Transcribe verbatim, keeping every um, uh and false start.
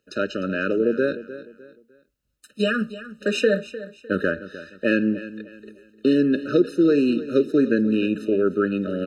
touch on that a little bit? Yeah, yeah, for sure. Okay. And in hopefully, hopefully the need for bringing on